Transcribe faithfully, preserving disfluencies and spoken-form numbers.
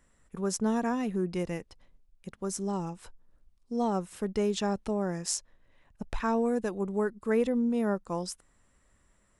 It was not I who did it. It was love. Love for Dejah Thoris, a power that would work greater miracles